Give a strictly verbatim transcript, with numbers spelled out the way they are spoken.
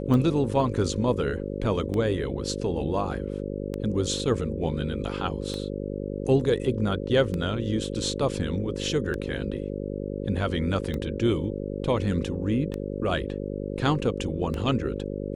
When little Vanka's mother, Pelagueya, was still alive and was servant woman in the house, Olga Ignatyevna used to stuff him with sugar candy, and having nothing to do, taught him to read, write, count up to one hundred,